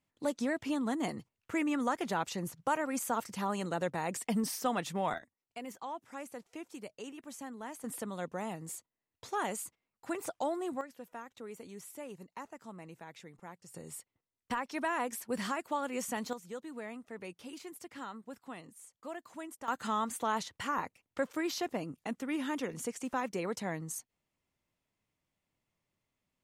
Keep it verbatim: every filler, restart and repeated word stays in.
Like European linen, premium luggage options, buttery soft Italian leather bags, and so much more. And is all priced at fifty to eighty percent less than similar brands. Plus, Quince only works with factories that use safe and ethical manufacturing practices. Pack your bags with high-quality essentials you'll be wearing for vacations to come with Quince. Go to quince.com slash pack for free shipping and three hundred sixty-five day returns.